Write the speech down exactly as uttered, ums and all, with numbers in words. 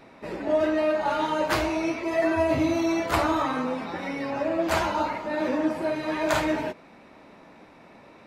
बोले आगे के नहीं पानी पीऊंगा मैं हुसैन